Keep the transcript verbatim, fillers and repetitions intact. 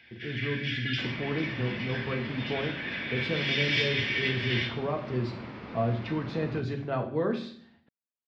Israel needs to be supported, no, no breaking point. If Senator Menendez is as corrupt as uh, George Santos, if not worse,